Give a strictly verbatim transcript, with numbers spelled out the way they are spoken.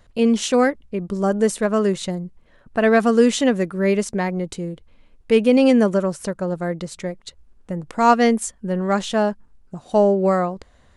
In short, a bloodless revolution, but a revolution of the greatest magnitude, beginning in the little circle of our district, then the province, then Russia, the whole world.